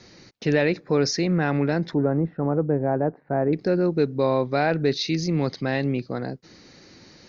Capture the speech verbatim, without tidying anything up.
که در یک پروسه معمولاً طولانی شما را به غلط فریب داده و به باور به چیزی مطمئن می‌کند.